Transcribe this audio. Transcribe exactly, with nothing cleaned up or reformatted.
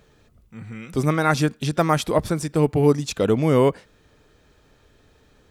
Mm-hmm. To znamená, že, že tam máš tu absenci toho pohodlíčka domů, jo.